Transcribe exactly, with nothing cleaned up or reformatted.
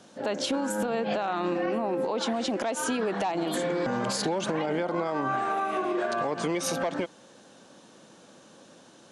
Это чувство, это ну, очень-очень красивый танец. Сложно, наверное, вот вместе с партнером.